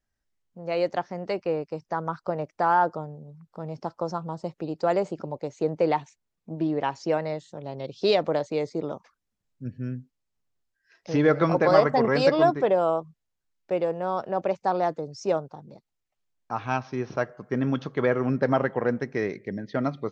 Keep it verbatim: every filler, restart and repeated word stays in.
Y hay otra gente que, que está más conectada con, con estas cosas más espirituales y como que siente las vibraciones o la energía, por así decirlo. Uh-huh. Sí, eh, veo que es un tema recurrente. Sentirlo, conti- pero, pero no, no prestarle atención también. Ajá, sí, exacto. Tiene mucho que ver un tema recurrente que, que mencionas, pues